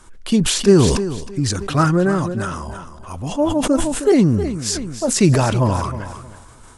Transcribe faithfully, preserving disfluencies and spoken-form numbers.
Keep still. He's a climbing out now. Of all the things, what's he got on?